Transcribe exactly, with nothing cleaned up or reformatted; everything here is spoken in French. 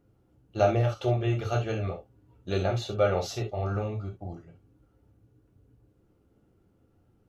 La mer tombait graduellement, les lames se balançaient en longues houles.